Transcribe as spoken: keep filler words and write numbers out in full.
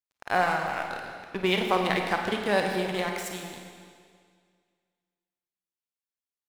uh, weer van ja, ik ga prikken, geen reactie.